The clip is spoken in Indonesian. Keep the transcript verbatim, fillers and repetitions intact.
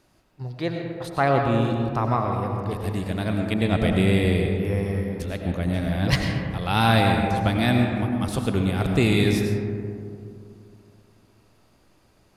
Mungkin style lebih utama kali ya mungkin. Ya, tadi karena kan mungkin dia nggak pede, yeah. jelek mukanya kan, alay, terus pengen masuk ke dunia artis.